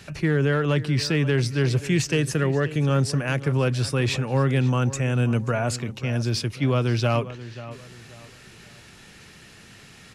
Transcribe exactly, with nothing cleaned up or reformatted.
here. There, like you say, there's there's a few states that are working on some active legislation: Oregon, Montana, Nebraska, Kansas, a few others out.